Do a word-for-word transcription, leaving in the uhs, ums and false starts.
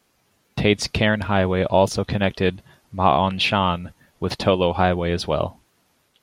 Tate's Cairn Highway also connected Ma On Shan with Tolo Highway as well.